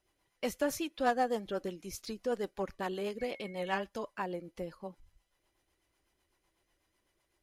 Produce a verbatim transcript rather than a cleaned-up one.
Está situada dentro del distrito de Portalegre en el Alto Alentejo.